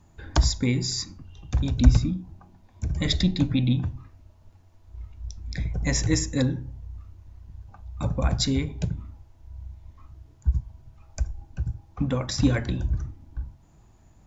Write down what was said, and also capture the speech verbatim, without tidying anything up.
space etc httpd ssl apache dot crt.